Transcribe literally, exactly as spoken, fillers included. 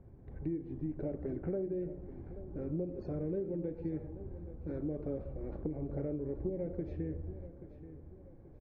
ډیر جدي کار پیل کړی دی. نن سهارنۍ غونډه کې ما ته خپل همکارانو راپور راکړ چې